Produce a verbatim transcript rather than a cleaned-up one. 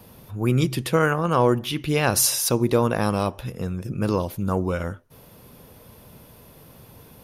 We need to turn on our G P S so we don't end up in the middle of nowhere.